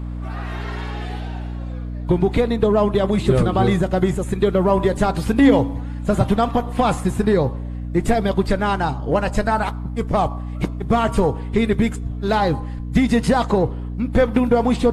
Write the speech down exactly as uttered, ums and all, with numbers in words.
Kumbukeni ndo round ya mwisho, tunamaliza kabisa, si ndio? Ndo round ya tatu, si ndio? Sasa tunampa fast, si ndio? Ni time ya kuchanana, wanachanana hip hop, battle. Hii ni Big Live. D J Jacko, mpe mdundo wa mwisho.